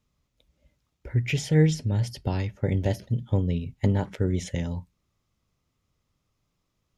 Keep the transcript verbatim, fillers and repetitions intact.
Purchasers must buy for investment only and not for resale.